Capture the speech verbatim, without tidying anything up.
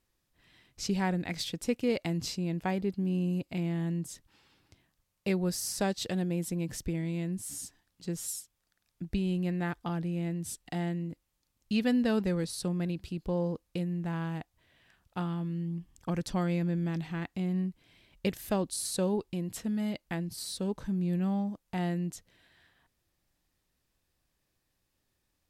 She had an extra ticket and she invited me, and it was such an amazing experience just being in that audience. And even though there were so many people in that um, auditorium in Manhattan, it felt so intimate and so communal. And